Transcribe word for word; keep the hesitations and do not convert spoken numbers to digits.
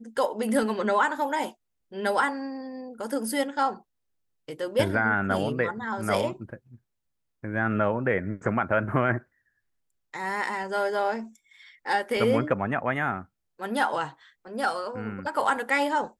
Cậu bình thường có nấu ăn không đây? Nấu ăn có thường xuyên không? Để tớ biết Thực ra nấu chỉ để món nào dễ. nấu thực ra nấu để sống bản thân thôi. À à rồi rồi. À, Tớ thế muốn cả món nhậu ấy nhá. món nhậu à? Món nhậu Ừ. các cậu ăn được cay không?